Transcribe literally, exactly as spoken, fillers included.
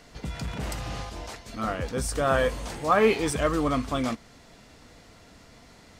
Alright, this guy... Why is everyone I'm playing on...